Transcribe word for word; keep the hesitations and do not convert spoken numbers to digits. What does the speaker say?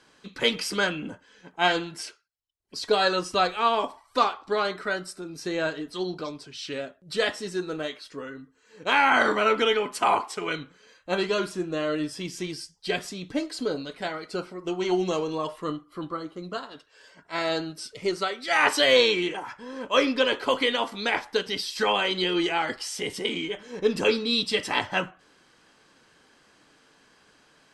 Pinksman, and Skylar's like, oh fuck, Bryan Cranston's here, it's all gone to shit. Jess is in the next room. Ah, but I'm gonna go talk to him. And he goes in there and he sees Jesse Pinksman, the character from, that we all know and love from, from Breaking Bad. And he's like, Jesse, I'm gonna cook enough meth to destroy New York City, and I need you to help.